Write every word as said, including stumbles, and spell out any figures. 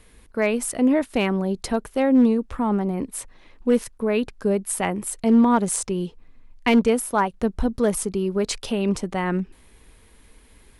Grace and her family took their new prominence with great good sense and modesty, and disliked the publicity which came to them.